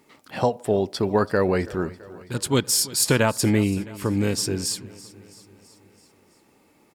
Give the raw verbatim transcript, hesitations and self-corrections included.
helpful to work our way through. That's what stood out to me from this is